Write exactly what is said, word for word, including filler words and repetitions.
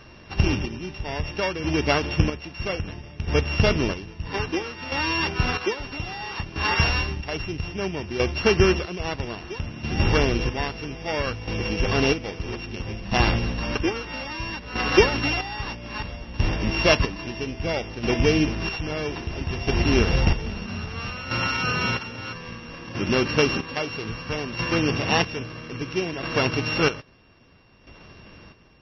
Utah started without too much excitement, but suddenly, Tyson's snowmobile triggered an avalanche. His friends watched in horror as he's unable to escape his path. In seconds, he's engulfed in the waves of snow and disappears. With no trace of Tyson, his friends spring into action and begin a frantic search.